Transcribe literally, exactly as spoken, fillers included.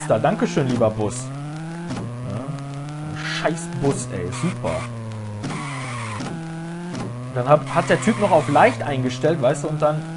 Da, Dankeschön, lieber Bus. Ja. Scheiß Bus, ey. Super. Dann hat, hat der Typ noch auf leicht eingestellt, weißt du, und dann